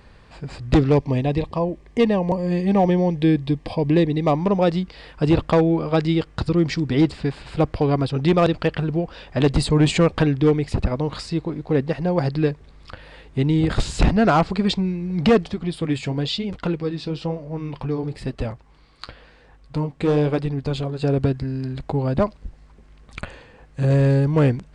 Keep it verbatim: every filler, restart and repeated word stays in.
في الديفلوبمون هنا غادي نلقاو انورميمون دو دو بروبليم، يعني ما عمرهم غادي غادي يلقاو غادي يقدروا يمشيو بعيد في, في لا بروغراماسيون، ديما غادي يبقاو يقلبوا على دي سوليوشن يقلدوهم اكسيتيرا. دونك خص يكون عندنا حنا واحد ل... يعني خص حنا نعرفوا كيفاش نقادو دوك لي سوليوشن، ماشي نقلبوا هاد لي سوليوشن ونقلوهم اكسيتيرا. دونك غادي نبدا ان شاء الله على بهاد الكور هذا. المهم